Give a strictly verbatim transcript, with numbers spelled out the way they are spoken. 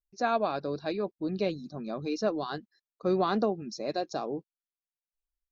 渣華道體育館嘅兒童遊戲室玩，佢玩到唔捨得走